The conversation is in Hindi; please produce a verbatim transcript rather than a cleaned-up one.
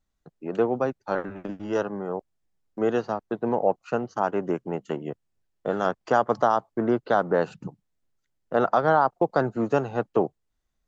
ये देखो भाई, थर्ड ईयर में हो, मेरे हिसाब से तुम्हें ऑप्शन सारे देखने चाहिए, है ना, क्या पता आपके लिए क्या बेस्ट हो, है ना। अगर आपको कंफ्यूजन है तो